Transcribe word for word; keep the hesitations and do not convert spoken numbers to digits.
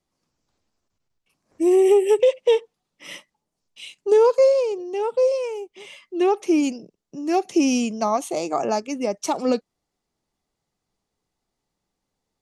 Nước ấy, nước ấy. Nước thì nước thì nó sẽ, gọi là, cái gì, à, trọng lực.